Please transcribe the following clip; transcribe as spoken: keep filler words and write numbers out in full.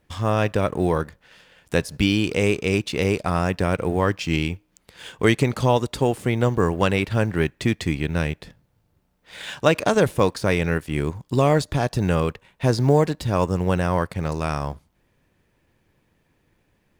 bahai dot org. That's B A H A I dot O R G. Or you can call the toll-free number one eight hundred two two unite. Like other folks I interview, Lars Patenaude has more to tell than one hour can allow.